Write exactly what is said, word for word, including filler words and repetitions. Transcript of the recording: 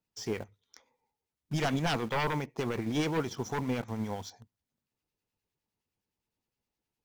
sera. Il laminato d'oro metteva in rilievo le sue forme armoniose.